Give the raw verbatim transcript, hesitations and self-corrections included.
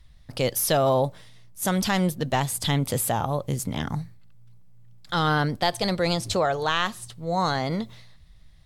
market. So sometimes the best time to sell is now. Um, that's going to bring us to our last one.